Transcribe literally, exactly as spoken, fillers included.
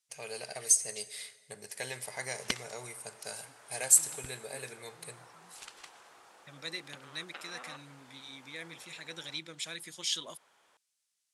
ولا لأ، بس يعني احنا بنتكلم في حاجة قديمة قوي، فانت هرست كل المقالب الممكنة. كان بادئ ببرنامج كده، كان بي... بيعمل فيه حاجات غريبة، مش عارف يخش القفص